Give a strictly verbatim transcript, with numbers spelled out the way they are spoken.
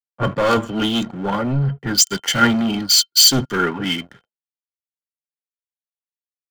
Above League One is the Chinese Super League.